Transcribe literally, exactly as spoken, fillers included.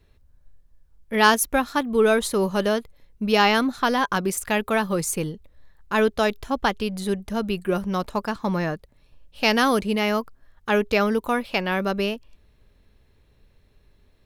ৰাজপ্ৰাসাদবোৰৰ চৌহদত ব্যায়ামশালা আৱিষ্কাৰ কৰা হৈছিল আৰু তথ্য পাতিত যুদ্ধ বিগ্ৰহ নথকা সময়ত সেনা অধিনায়ক আৰু তেওঁলোকৰ সেনাৰ বাবে